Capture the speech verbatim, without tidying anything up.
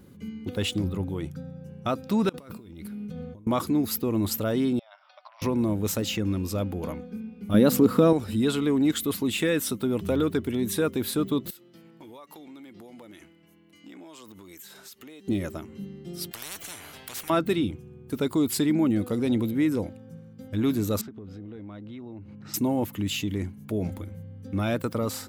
— уточнил другой. «Оттуда, покойник». Он махнул в сторону строения, окруженного высоченным забором. «А я слыхал, ежели у них что случается, то вертолеты прилетят, и все тут вакуумными бомбами». «Не может быть. Сплетни это». «Сплетни? Посмотри. Ты такую церемонию когда-нибудь видел?» Люди, засыпав землей могилу, снова включили помпы. На этот раз